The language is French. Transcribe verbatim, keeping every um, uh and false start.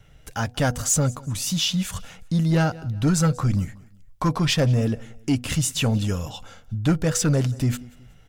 À quatre, cinq ou six chiffres, il y a deux inconnus, Coco Chanel et Christian Dior, deux personnalités